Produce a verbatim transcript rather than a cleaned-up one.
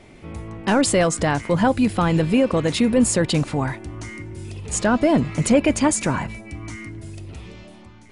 Our sales staff will help you find the vehicle that you've been searching for. Stop in and take a test drive.